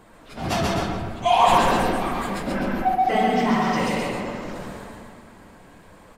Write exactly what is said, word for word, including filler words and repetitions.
Fantastic.